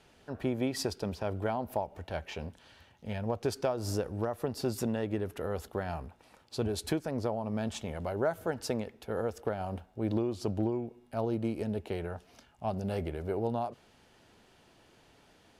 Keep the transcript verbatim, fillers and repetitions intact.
P V systems have ground fault protection, and what this does is it references the negative to earth ground. So there's two things I want to mention here. By referencing it to earth ground, we lose the blue L E D indicator on the negative. It will not